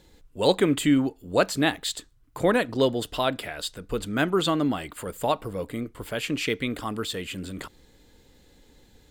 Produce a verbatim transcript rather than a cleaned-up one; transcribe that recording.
Welcome to What's Next, CoreNet Global's podcast that puts members on the mic for thought-provoking, profession-shaping conversations and